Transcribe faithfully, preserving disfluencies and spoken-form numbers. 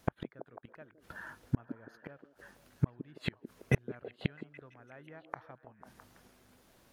África tropical, Madagascar, Mauricio, en la región indomalaya a Japón.